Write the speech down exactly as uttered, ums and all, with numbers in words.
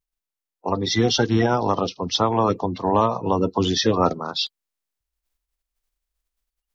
La missió seria la responsable de controlar la deposició d'armes.